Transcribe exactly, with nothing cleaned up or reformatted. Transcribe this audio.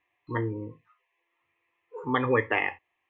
มันมันห่วยแตก